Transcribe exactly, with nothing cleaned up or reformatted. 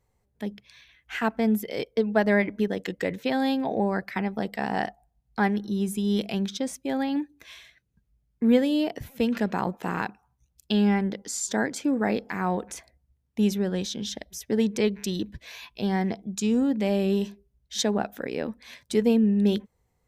like happens, i- i- whether it be like a good feeling or kind of like a uneasy, anxious feeling, really think about that and start to write out these relationships. Really dig deep and do they show up for you? Do they make